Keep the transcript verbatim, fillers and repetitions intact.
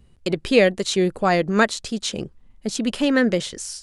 It appeared that she required much teaching, and she became ambitious.